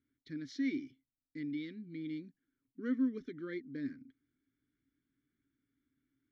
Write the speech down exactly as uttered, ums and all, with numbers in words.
Tennessee, Indian, meaning river with a great bend.